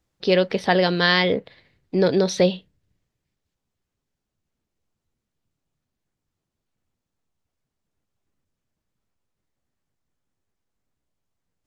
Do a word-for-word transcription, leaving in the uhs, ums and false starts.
quiero que salga mal, no, no sé.